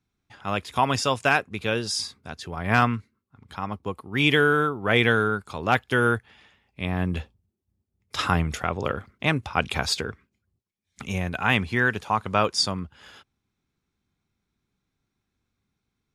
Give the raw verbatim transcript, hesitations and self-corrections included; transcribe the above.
I like to call myself that because that's who I am. I'm a comic book reader, writer, collector, and time traveler and podcaster. And I am here to talk about some